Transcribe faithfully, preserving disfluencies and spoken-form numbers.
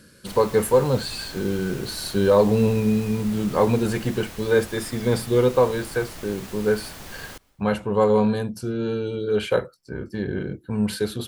De qualquer forma, se, se algum de, alguma das equipas pudesse ter sido vencedora, talvez dissesse, pudesse mais provavelmente achar que, que merecesse o